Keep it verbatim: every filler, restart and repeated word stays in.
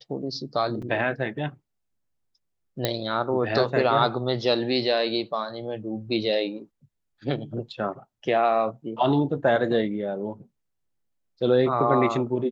थोड़ी सी काली है। भैंस है क्या? नहीं यार, वो तो भैंस है फिर क्या? आग में जल भी जाएगी, पानी में डूब भी जाएगी। अच्छा। क्या आप ये। पानी में तो तैर जाएगी यार वो। चलो एक तो कंडीशन हाँ। पूरी